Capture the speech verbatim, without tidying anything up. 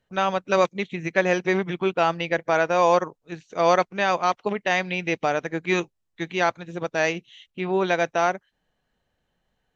अपना मतलब अपनी फिजिकल हेल्थ पे भी बिल्कुल काम नहीं कर पा रहा था, और इस और अपने आप आप को भी टाइम नहीं दे पा रहा था, क्योंकि क्योंकि आपने जैसे बताया ही कि वो लगातार